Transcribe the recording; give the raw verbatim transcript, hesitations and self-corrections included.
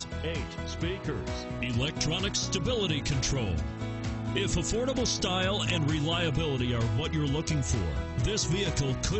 eight speakers, electronic stability control. If affordable style and reliability are what you're looking for, this vehicle could